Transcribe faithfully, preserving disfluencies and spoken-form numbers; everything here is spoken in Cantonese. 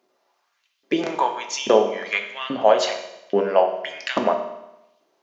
邊個會知道愉景灣海情，玩樂邊家文